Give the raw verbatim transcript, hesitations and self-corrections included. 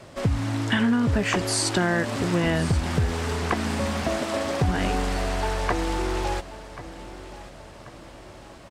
I don't know if I should start with like